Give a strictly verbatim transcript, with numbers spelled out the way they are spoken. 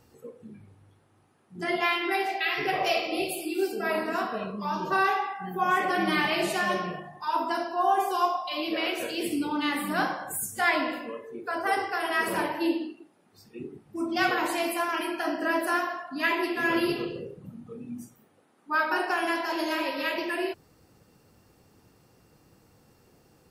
The language and the techniques used by the author for the narration of the course of elements is known as the style. कथन करण्यासाठी कुठल्या भाषेचा आणि तंत्राचा या ठिकाणी वापर करण्यात आलेला आहे. या ठिकाणी